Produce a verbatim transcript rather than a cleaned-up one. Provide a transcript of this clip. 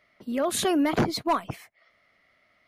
He also met his wife.